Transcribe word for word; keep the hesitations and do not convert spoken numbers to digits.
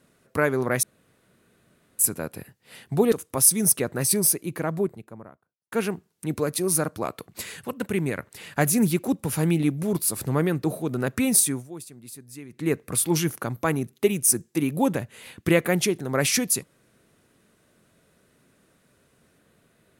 правил в России. Цитаты. Более того, по-свински относился и к работникам РАК. Скажем, не платил зарплату. Вот, например, один якут по фамилии Бурцев на момент ухода на пенсию в восемьдесят девять лет, прослужив в компании тридцать три года, при окончательном расчете